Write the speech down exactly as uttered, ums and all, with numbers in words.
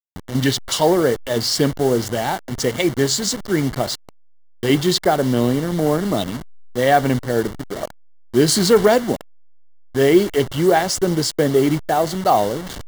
and just color it as simple as that and say, hey, this is a green customer. They just got a million or more in money. They have an imperative to grow. This is a red one. They, if you ask them to spend eighty thousand dollars